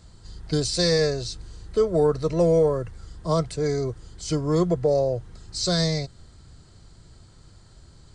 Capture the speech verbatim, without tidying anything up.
This is the word of the Lord unto Zerubbabel, saying,